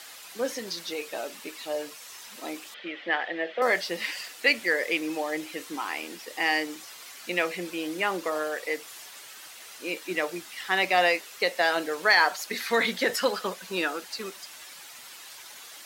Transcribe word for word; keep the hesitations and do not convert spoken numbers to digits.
listen to Jacob because, like, he's not an authoritative figure anymore in his mind. And, you know, him being younger, it's, you, you know, we kind of got to get that under wraps before he gets a little, you know, too